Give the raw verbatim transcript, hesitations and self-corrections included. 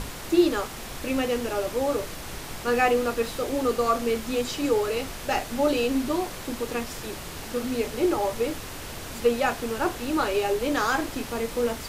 mattina prima di andare a lavoro, magari una persona, uno dorme dieci ore, beh, volendo tu potresti dormirne nove, svegliarti un'ora prima e allenarti, fare colazione